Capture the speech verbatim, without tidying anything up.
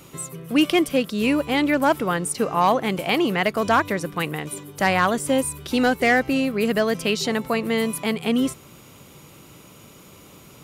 We can take you and your loved ones to all and any medical doctor's appointments, dialysis, chemotherapy, rehabilitation appointments, and any